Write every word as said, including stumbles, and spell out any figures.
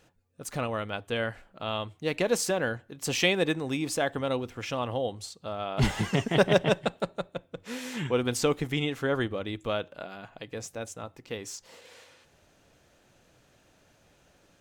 that's kind of where I'm at there. Um, yeah, get a center. It's a shame they didn't leave Sacramento with Richaun Holmes. Uh, would have been so convenient for everybody, but uh, I guess that's not the case.